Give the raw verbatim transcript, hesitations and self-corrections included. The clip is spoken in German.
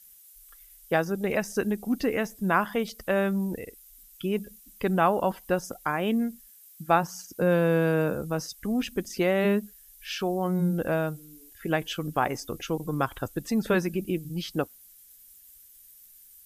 Ja, so eine erste, eine gute erste Nachricht ähm, geht genau auf das ein, was, äh, was du speziell schon ähm, vielleicht schon weißt und schon gemacht hast, beziehungsweise geht eben nicht noch